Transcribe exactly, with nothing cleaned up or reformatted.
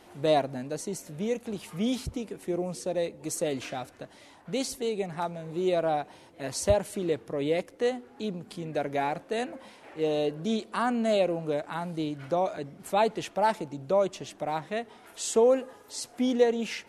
werden. Das ist wirklich wichtig für unsere Gesellschaft. Deswegen haben wir äh, sehr viele Projekte im Kindergarten. Äh, die Annäherung an die Do- zweite Sprache, die deutsche Sprache, soll spielerisch